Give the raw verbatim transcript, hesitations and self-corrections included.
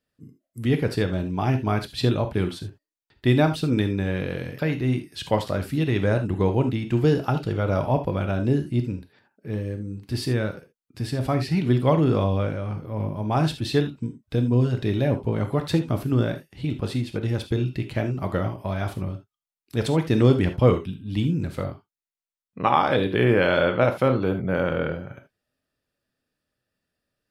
virker til at være en meget, meget speciel oplevelse. Det er nærmest sådan en øh, tre D-fire D-verden, du går rundt i. Du ved aldrig, hvad der er op og hvad der er ned i den. Øh, det, ser, det ser faktisk helt vildt godt ud, og, og, og meget specielt den måde, at det er lavet på. Jeg kunne godt tænke mig at finde ud af helt præcis, hvad det her spil det kan og gør og er for noget. Jeg tror ikke, det er noget, vi har prøvet lignende før. Nej, det er i hvert fald en... Øh...